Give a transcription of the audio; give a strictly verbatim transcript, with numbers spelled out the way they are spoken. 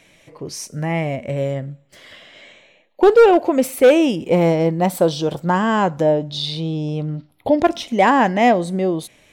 né? É... Quando eu comecei é, nessa jornada de compartilhar, né, os meus